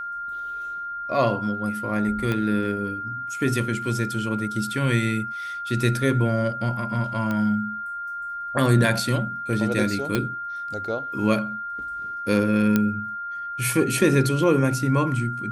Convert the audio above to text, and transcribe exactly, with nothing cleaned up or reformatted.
Oh, bon, bon, il faut à l'école, euh, je peux dire que je posais toujours des questions et j'étais très bon en, en, en, en en rédaction quand En j'étais à rédaction? l'école. D'accord. Ouais. Euh, je, fais- je faisais toujours le maximum du,